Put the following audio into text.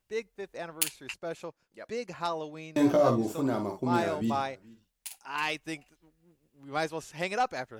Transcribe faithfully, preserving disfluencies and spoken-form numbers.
big fifth anniversary special, yep. big Halloween. So mile by. I think we might as well hang it up after